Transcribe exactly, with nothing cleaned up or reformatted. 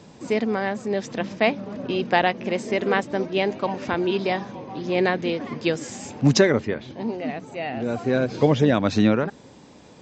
Crecer más nuestra fe y para crecer más también como familia llena de Dios. Muchas gracias. Gracias. Gracias. ¿Cómo se llama, señora?